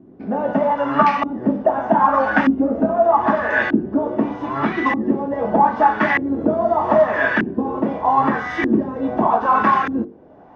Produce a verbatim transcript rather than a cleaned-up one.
낮에는 마음은 따사로운 서러해 꽃이 피고 전에 화샷 때는 서러해 봄이 오면 심장이 터져버리는